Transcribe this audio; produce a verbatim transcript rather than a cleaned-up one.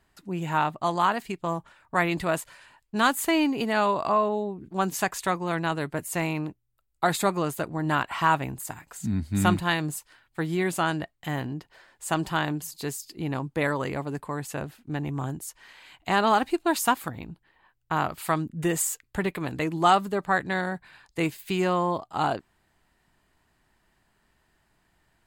We have a lot of people writing to us, not saying, you know, oh, one sex struggle or another, but saying our struggle is that we're not having sex. Mm-hmm. Sometimes for years on end, sometimes just, you know, barely over the course of many months. And a lot of people are suffering uh, from this predicament. They love their partner. They feel uh,